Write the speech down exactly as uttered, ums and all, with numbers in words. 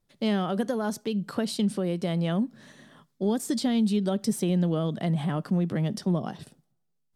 Now, I've got the last big question for you, Danielle. What's the change you'd like to see in the world and how can we bring it to life?